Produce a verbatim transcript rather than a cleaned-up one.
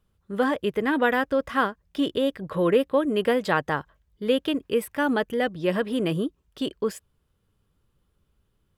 वह इतना बड़ा तो था कि एक घोड़े को निगल जाता, लेकिन इसका मतलब यह भी नहीं कि उस